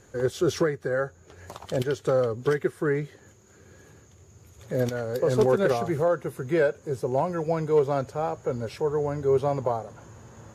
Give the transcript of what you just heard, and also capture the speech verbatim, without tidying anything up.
It's just right there, and just uh, break it free and, uh, well, and work it off. Something that should be hard to forget is the longer one goes on top and the shorter one goes on the bottom.